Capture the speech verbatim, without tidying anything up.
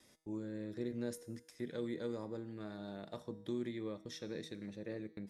وغير ان انا استنيت كتير قوي قوي عقبال ما اخد دوري واخش اناقش المشاريع اللي كنت